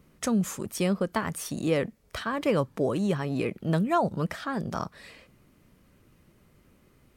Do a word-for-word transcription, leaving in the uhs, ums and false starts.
政府间和大企业它这个博弈哈，也能让我们看到